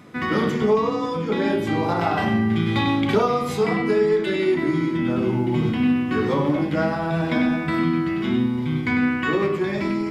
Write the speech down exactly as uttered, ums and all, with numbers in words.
Don't you hold your head so high, 'cause someday, baby, you know you're gonna die.